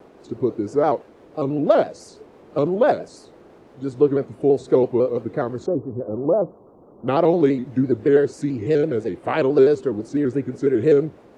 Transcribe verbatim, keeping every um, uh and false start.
to put this out, unless, unless, just looking at the full scope of, of the conversation here, unless not only do the Bears see him as a finalist or would seriously consider him